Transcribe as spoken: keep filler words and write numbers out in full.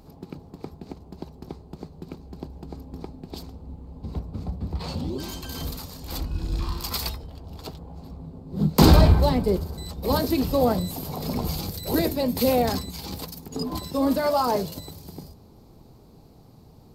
Light planted. Launching thorns. Rip and tear. Thorns are live.